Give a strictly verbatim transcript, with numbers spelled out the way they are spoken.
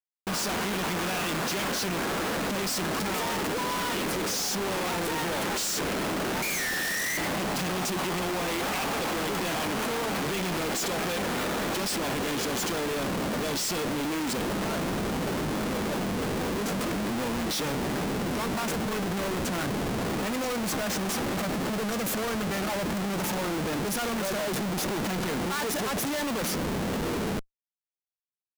Inside, you're looking for that injection of pace and power. It's slow out of the blocks. Penalty given away at the breakdown. Bingham don't stop it. Just like against Australia, they'll certainly lose it. So, not past the point of no return. Any more in the specials, if I can put another four in the bin, I will put another four in the bin. This I don't understand is going to be screwed. Thank you. That's, that's the end of it.